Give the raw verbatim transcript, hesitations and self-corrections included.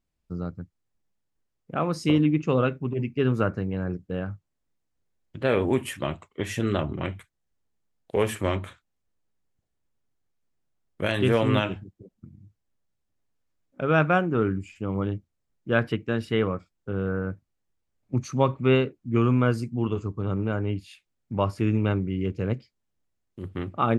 zaten. Ya ama sihirli güç olarak bu dediklerim zaten genellikle ya. Bir de uçmak, ışınlanmak, koşmak. Bence Kesinlikle. onlar E Ben, ben de öyle düşünüyorum. Hani gerçekten şey var. E, uçmak ve görünmezlik burada çok önemli. Hani hiç bahsedilmeyen bir yetenek. hı hı. Aynı